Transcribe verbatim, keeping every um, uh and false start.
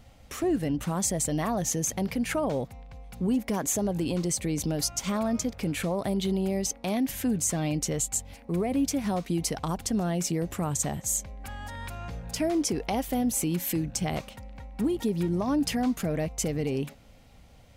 proven process analysis and control. We've got some of the industry's most talented control engineers and food scientists ready to help you to optimize your process. Turn to F M C Food Tech. We give you long-term productivity.